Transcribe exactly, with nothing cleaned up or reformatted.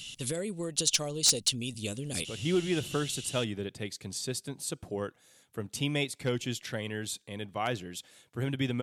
The very words as Charlie said to me the other night. But he would be the first to tell you that it takes consistent support from teammates, coaches, trainers, and advisors for him to be the